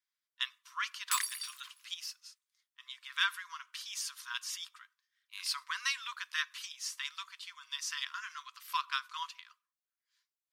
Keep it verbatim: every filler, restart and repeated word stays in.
and break it up into little pieces. And you give everyone a piece of that secret. And so when they look at their piece, they look at you and they say, I don't know what the fuck I've got here.